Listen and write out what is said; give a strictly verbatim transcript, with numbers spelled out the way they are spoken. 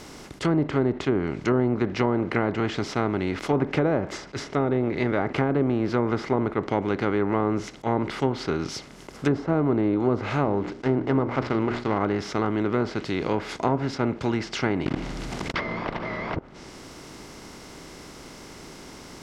twenty twenty-two, during the joint graduation ceremony for the cadets studying in the academies of the Islamic Republic of Iran's armed forces. The ceremony was held in Imam Hassan al-Mujtaba alayhi salam University of Office and Police Training.